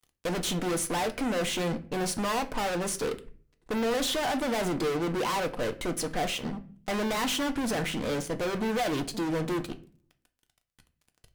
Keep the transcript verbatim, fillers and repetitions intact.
If it should be a slight commotion in a small part of the state, the militia of the residue would be adequate to its suppression, and the national presumption is that they would be ready to do their duty.